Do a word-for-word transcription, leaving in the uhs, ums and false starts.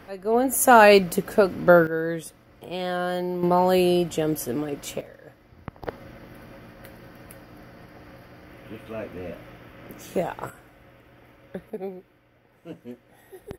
I go inside to cook burgers, and Molly jumps in my chair. Just like that. Yeah.